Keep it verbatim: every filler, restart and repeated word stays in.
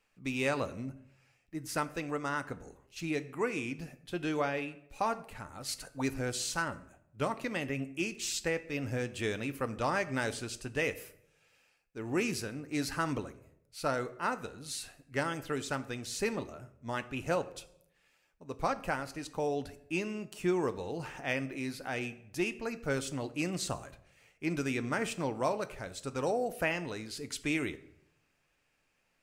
Bjelland did something remarkable. She agreed to do a podcast with her son, documenting each step in her journey from diagnosis to death. The reason is humbling, so others going through something similar might be helped. Well, the podcast is called Incurable and is a deeply personal insight into the emotional roller coaster that all families experience.